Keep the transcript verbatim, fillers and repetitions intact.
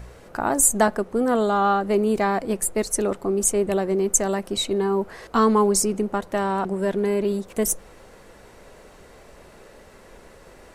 caz, dacă până la venirea experților Comisiei de la Veneția la Chișinău am auzit din partea guvernării despre